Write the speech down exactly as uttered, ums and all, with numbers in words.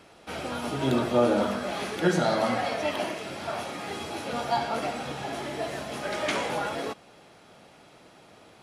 Do the photo. Here's another one. Take it. You want that? Okay.